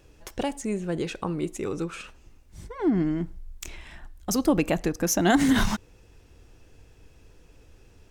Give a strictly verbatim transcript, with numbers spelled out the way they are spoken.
Precíz vagy és ambiciózus. Hmm. Az utóbbi kettőt köszönöm.